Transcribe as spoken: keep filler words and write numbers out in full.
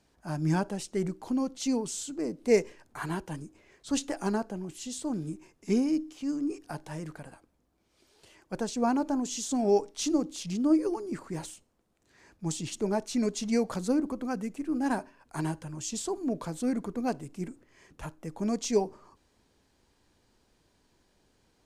見渡しているこの地をすべてあなたに、そしてあなたの子孫に永久に与えるからだ。私はあなたの子孫を地の塵のように増やす。もし人が地の塵を数えることができるなら、あなたの子孫も数えることができる。たってこの地を